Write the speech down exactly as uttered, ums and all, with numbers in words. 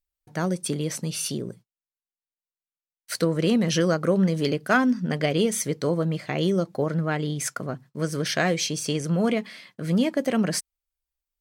хватало телесной силы. В то время жил огромный великан на горе святого Михаила Корнвалийского, возвышающийся из моря в некотором расстоянии